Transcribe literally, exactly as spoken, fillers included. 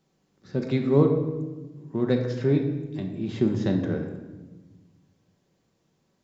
Circuit Road, Rodyk Street, and Yishun Central.